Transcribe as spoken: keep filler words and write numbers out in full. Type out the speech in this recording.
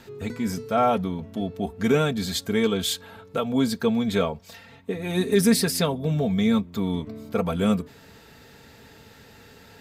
requisitado por, por grandes estrelas da música mundial. Existe assim algum momento trabalhando